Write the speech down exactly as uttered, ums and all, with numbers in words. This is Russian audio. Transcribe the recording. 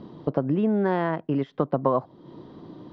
что-то длинное или что-то было